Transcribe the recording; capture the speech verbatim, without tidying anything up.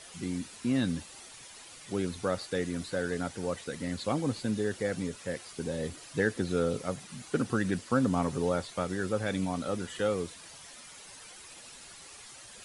be in Williams-Brice Stadium Saturday night to watch that game. So I'm going to send Derek Abney a text today. Derek is a, I've been a pretty good friend of mine over the last five years. I've had him on other shows.